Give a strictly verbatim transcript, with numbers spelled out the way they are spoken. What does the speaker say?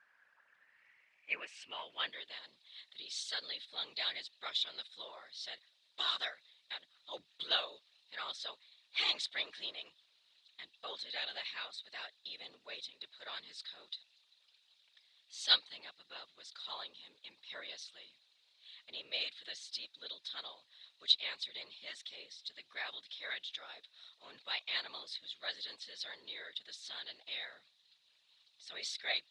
It was small wonder, then, that he suddenly flung down his brush on the floor, said, "Bother!" and "Oh, blow!" and also, "Hang spring cleaning!" and bolted out of the house without even waiting to put on his coat. Something up above was calling him imperiously, and he made for the steep little tunnel, which answered in his case to the graveled carriage drive owned by animals whose residences are nearer to the sun and air. So he scraped